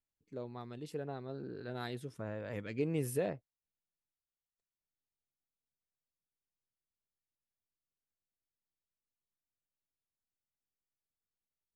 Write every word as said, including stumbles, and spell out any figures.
لو ما عمليش اللي انا عمل اللي انا عايزه فهيبقى جني ازاي؟